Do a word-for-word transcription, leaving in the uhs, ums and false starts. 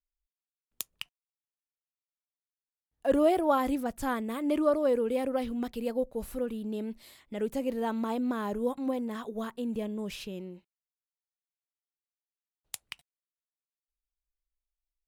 Rũĩ rwa River Tana nĩruo rũĩ rũrĩa rũraihu makĩria gũkũ bũrũri-inĩ na rũitagĩrĩra maĩ maruo mwena wa Indian Ocean.